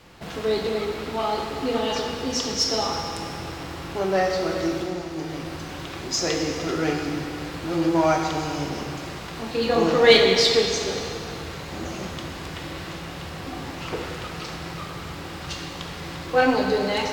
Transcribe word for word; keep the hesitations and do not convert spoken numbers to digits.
career doing while, you know, as a Eastern Star. Well, that's what they do when they say they parade, when they march in. Okay, you don't parade in the streets then? What I'm going to do next